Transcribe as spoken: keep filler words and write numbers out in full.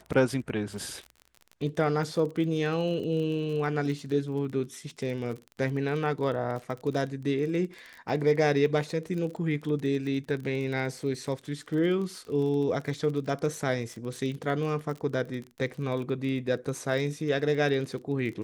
para as empresas. Então, na sua opinião, um analista e desenvolvedor de sistema, terminando agora a faculdade dele, agregaria bastante no currículo dele e também nas suas soft skills ou a questão do data science. Você entrar numa faculdade tecnológica de data science e agregaria no seu currículo.